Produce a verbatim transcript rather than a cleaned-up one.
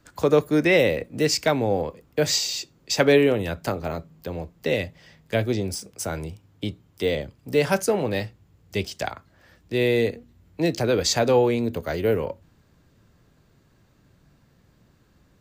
孤独で、で、しかも、よし、喋れるようになったんかなって思って、外国人さんに行って、で、発音もね、できた。で、ね、例えばシャドーイングとかいろいろ